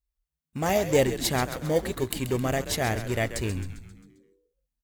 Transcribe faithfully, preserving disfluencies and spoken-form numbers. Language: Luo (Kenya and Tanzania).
Mae dher chak ma okiko kido marachar gi rateng'.